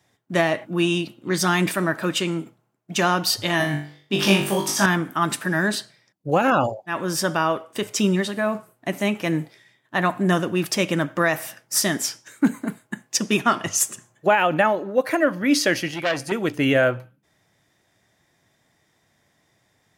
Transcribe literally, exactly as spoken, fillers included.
that we resigned from our coaching jobs and became full-time entrepreneurs. Wow. That was about fifteen years ago, I think. And I don't know that we've taken a breath since, to be honest. Wow. Now, what kind of research did you guys do with the... Uh...